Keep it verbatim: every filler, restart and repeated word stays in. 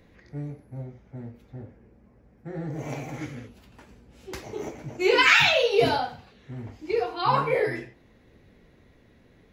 Hey! Get hard!